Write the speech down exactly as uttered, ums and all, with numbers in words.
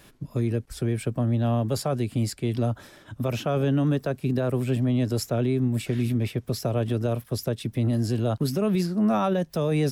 o ile sobie przypominam, ambasady chińskiej dla Warszawy. No my takich darów żeśmy nie dostali. Musieliśmy się postarać o dar w postaci pieniędzy dla uzdrowisk, no ale to jest